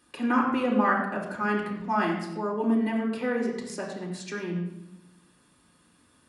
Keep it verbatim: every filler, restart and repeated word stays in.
cannot be a mark of kind compliance, for a woman never carries it to such an extreme.